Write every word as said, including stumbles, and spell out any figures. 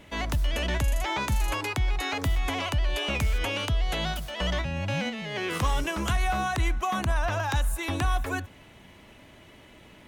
خانم ایاری بانه اصیل نافت